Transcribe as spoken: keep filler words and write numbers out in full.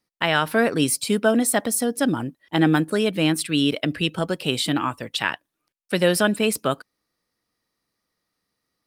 I offer at least two bonus episodes a month and a monthly advanced read and pre-publication author chat. For those on Facebook,